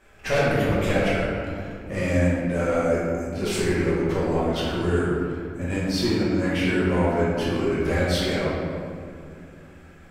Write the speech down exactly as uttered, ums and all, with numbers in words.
Tried to become a catcher, and uh, just figured it would prolong his career. And then seeing him the next year evolve into an advanced scout.